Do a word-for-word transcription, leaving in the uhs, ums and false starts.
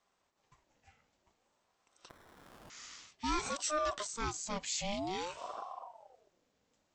Я хочу написать сообщение.